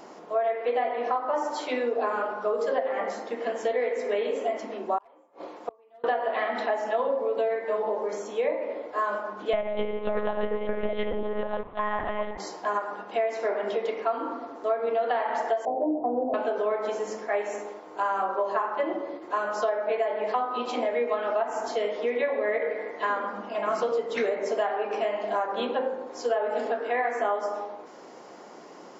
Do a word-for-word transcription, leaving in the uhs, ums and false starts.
Lord, I pray that you help us to um, go to the ant, to consider its ways and to be wise. For we know that the ant has no ruler, no overseer, um, yet it um, prepares for winter to come. Lord, we know that the second coming of the Lord Jesus Christ uh, will happen. Um, so I pray that you help each and every one of us to hear your word um, and also to do it, so that we can uh, be so that we can prepare ourselves